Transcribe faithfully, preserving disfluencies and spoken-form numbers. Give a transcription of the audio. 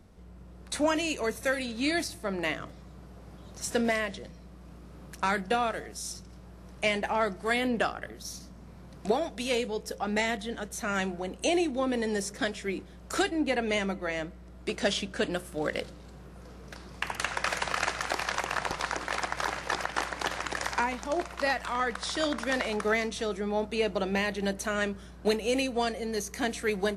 twenty or thirty years from now, just imagine, our daughters and our granddaughters won't be able to imagine a time when any woman in this country couldn't get a mammogram because she couldn't afford it. I hope that our children and grandchildren won't be able to imagine a time when anyone in this country went